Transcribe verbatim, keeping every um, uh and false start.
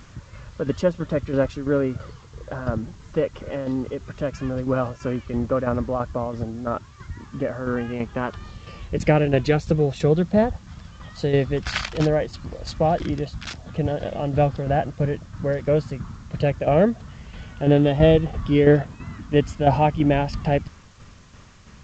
But the chest protector is actually really um, thick, and it protects them really well, so you can go down and block balls and not get hurt or anything like that. It's got an adjustable shoulder pad, so if it's in the right spot, you just can un-velcro that and put it where it goes to protect the arm. And then the head gear, it's the hockey mask type